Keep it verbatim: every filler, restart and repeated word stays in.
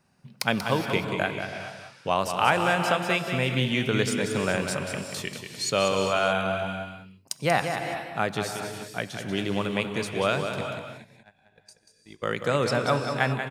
I'm hoping that whilst I learn something, maybe you, the listener, can learn something too. So, uh, yeah, I just, I just really want to make this work. See where it goes. And, oh, and